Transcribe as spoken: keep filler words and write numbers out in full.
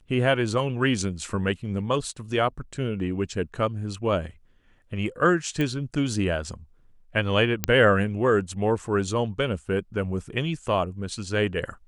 He had his own reasons for making the most of the opportunity which had come his way, and he urged his enthusiasm, and laid it bare in words more for his own benefit than with any thought of Missus Adair.